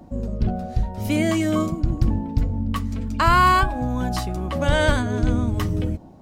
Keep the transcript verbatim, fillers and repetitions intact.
Feel you. I want you around.